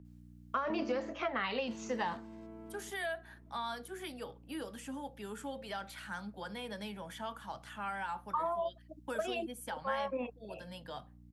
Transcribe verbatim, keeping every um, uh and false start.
啊，你主要是看哪一类吃的？就是呃，就是有又有的时候，比如说我比较馋国内的那种烧烤摊儿啊，或者说、哦、或者说一些小卖部的那个